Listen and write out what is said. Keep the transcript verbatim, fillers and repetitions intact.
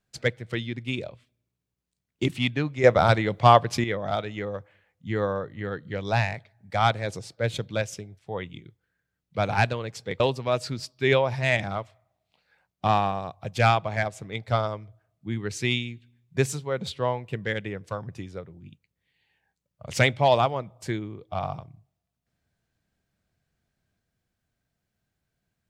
expecting for you to give. If you do give out of your poverty or out of your, your, your, your lack, God has a special blessing for you. But I don't expect those of us who still have uh, a job or have some income we receive, this is where the strong can bear the infirmities of the weak. Uh, Saint Paul, I want to um,